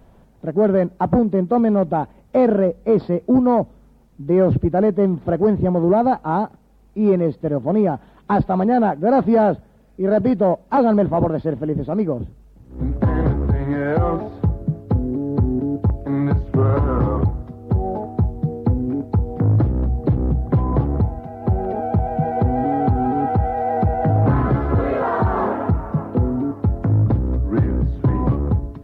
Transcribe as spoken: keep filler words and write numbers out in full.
Recuerden, apunten, tomen nota, R S uno de Hospitalet en frecuencia modulada A y en estereofonía. Hasta mañana, gracias y repito, háganme el favor de ser felices, amigos.